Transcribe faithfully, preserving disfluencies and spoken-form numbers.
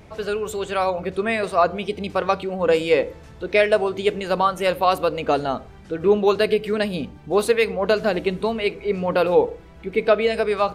फिर ज़रूर सोच रहा हूँ कि तुम्हें उस आदमी की इतनी परवाह क्यों हो रही है। तो कैरला बोलती है अपनी ज़बान से अल्फाज मत निकालना। तो डूम बोलता है कि क्यों नहीं, वो सिर्फ एक मॉडल था लेकिन तुम एक इमॉर्टल हो, क्योंकि कभी ना कभी वक्त